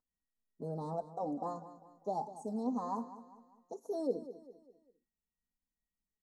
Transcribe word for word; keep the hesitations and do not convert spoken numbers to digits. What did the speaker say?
ดูนะว่าตรงป่ะแกะใช่ไหมคะก็คือ